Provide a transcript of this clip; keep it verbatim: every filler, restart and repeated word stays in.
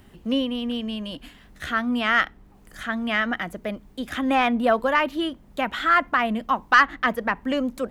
นี่นี่นี่นี่นี่ครั้งเนี้ยครั้งเนี้ยมันอาจจะเป็นอีกคะแนนเดียวก็ได้ที่แกพลาดไปนึกออกปะอาจจะแบบลืมจุด